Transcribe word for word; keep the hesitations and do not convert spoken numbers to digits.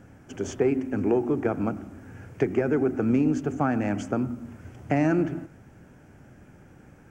to state and local government, together with the means to finance them, and